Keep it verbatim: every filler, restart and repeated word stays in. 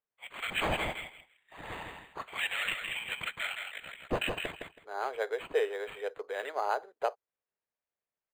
Não, já gostei, já gostei, já tô bem animado, tá?